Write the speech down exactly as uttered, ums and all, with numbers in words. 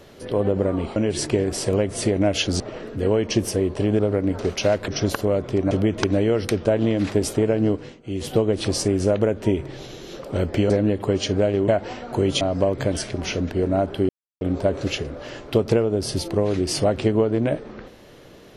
odabranih pionirske selekcije naše devojčica i tri odabranih dečaka učestvovati, će biti na još detaljnijem testiranju i iz toga će se izabrati zemlje koje će dalje koji će na balkanskom šampionatu i takmičenju. To treba da se sprovodi svake godine.